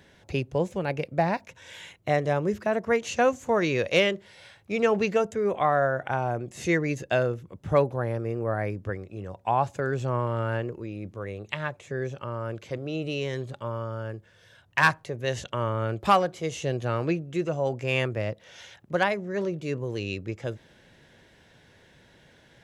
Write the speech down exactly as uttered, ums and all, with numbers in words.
peoples when I get back. And um, we've got a great show for you. And, you know, we go through our um, series of programming where I bring, you know, authors on, we bring actors on, comedians on, activists on, politicians on. We do the whole gambit. But I really do believe, because